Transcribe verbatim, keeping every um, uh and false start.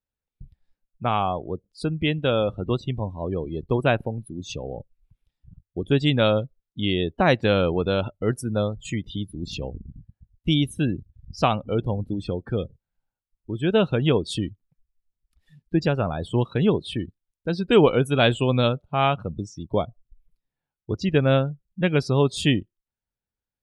那我身边的很多亲朋好友也都在疯足球哦。我最近呢也带着我的儿子呢去踢足球，第一次上儿童足球课，我觉得很有趣。对家长来说很有趣，但是对我儿子来说呢，他很不习惯。我记得呢，那个时候去，